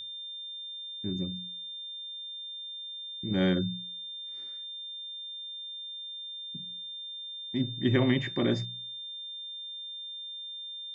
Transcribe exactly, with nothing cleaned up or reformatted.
Exato. É, e, e realmente parece.